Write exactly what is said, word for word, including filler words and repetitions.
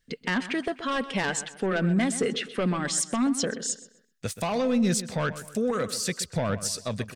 after the podcast for a message from our sponsors. The following is part four of six parts of the